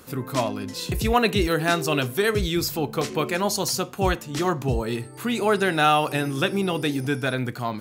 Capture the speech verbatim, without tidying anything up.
through college. If you want to get your hands on a very useful cookbook and also support your boy, pre-order now and let me know that you did that in the comments.